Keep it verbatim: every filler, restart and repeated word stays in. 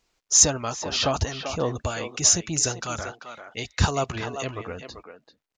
Cermak was shot and killed by Giuseppe Zangara, a Calabrian immigrant.